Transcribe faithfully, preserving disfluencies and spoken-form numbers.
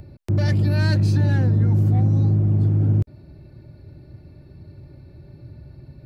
Back in action, you fool!